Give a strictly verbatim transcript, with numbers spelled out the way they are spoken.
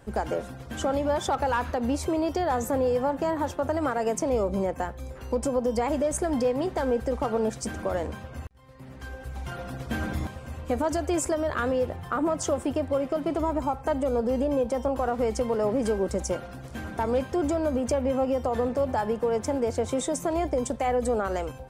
কাদের শনিবার সকাল আটটা বিশ মিনিটে রাজধানী এভারকেয়ার হাসপাতালে মারা গেছেন এই অভিনেতা। পুত্রবধূ জাহিদা ইসলাম ডেমি তার মৃত্যুর খবর নিশ্চিত করেন। হেফাজতে ইসলামের আমির আহমদ শফিকে পরিকল্পিতভাবে হত্যার জন্য দুই দিন নির্যাতন করা হয়েছে বলে অভিযোগ উঠেছে। তার মৃত্যুর জন্য বিচার বিভাগীয় তদন্ত দাবি করেছেন দেশের শীর্ষস্থানীয় তিনশো তেরো জন আলেম।